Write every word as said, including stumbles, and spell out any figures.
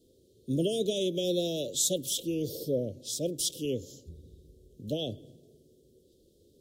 Mnoga imena srpskih, srpskih, da,